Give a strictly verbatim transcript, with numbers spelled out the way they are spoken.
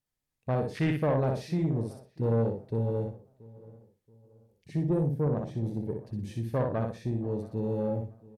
Like she felt like she was the the. She didn't feel like she was the victim. She felt like she was the